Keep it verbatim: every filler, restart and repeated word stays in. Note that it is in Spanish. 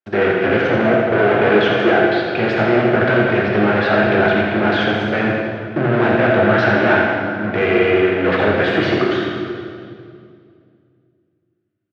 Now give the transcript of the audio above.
de teléfono o redes sociales, que es también importante el tema de saber que las víctimas sufren un maltrato más allá de los golpes físicos.